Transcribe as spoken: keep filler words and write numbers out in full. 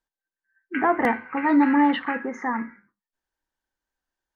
Добре, коли не маєш хоті сам.